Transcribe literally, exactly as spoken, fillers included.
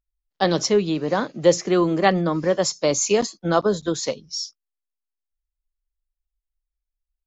En el seu llibre descriu un gran nombre d'espècies noves d'ocells.